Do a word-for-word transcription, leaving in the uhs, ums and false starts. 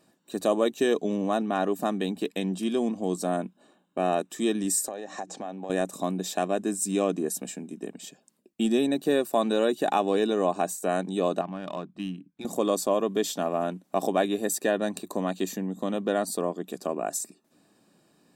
کتابایی که عموما معروفن به اینکه انجیل اون حوزن و توی لیست‌های حتما باید خوانده شود زیادی اسمشون دیده میشه. ایده اینه که فاندرایی که اوایل راه هستن یا آدمای عادی این خلاصه ها رو بشنون و خب اگه حس کردن که کمکشون میکنه برن سراغ کتاب اصلی.